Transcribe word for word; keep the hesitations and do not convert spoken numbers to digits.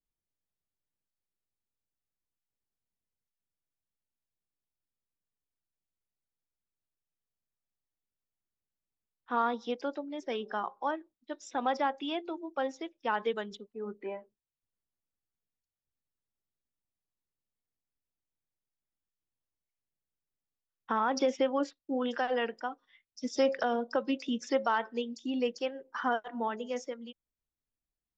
हाँ, ये तो तुमने सही कहा। और जब समझ आती है तो वो पल सिर्फ यादें बन चुके होते हैं। हाँ, जैसे वो स्कूल का लड़का जिसे अ, कभी ठीक से बात नहीं की, लेकिन हर मॉर्निंग असेंबली